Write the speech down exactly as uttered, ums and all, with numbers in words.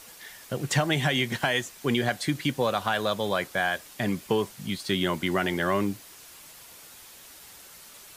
Tell me how you guys, when you have two people at a high level like that, and both used to, you know, be running their own